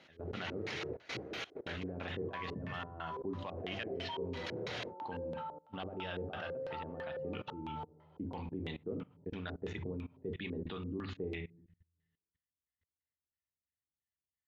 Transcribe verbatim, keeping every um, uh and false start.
una receta que se llama pulpo a feira, que es con, con una variedad de patatas que se llama cachelos y, y con pimentón. Es una especie como de pimentón dulce